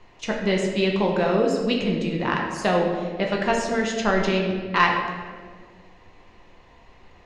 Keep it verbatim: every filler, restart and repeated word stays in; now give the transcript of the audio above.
this vehicle goes, we can do that. So if a customer's charging at